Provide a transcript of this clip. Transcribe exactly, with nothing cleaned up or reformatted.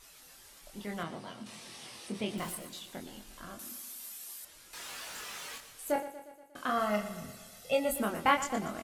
you're not alone. It's a big message for me. Um, so, um, in this moment, back to the moment.